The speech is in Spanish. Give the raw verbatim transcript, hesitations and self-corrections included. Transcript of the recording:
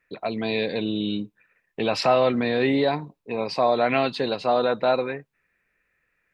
al me- el, el asado al mediodía, el asado a la noche, el asado a la tarde.